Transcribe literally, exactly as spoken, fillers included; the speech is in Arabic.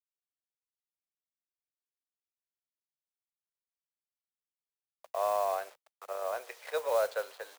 اه انت آه عندك خبرة في ال- في